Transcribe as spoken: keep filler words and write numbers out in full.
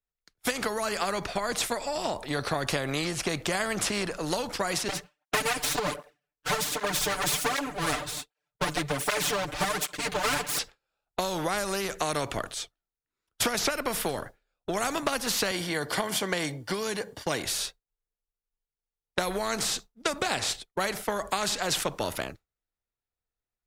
Think O'Reilly Auto Parts for all your car care needs. Get guaranteed low prices and excellent customer service from us. But the professional parts people at O'Reilly Auto Parts. So I said it before. What I'm about to say here comes from a good place that wants the best, right, for us as football fans.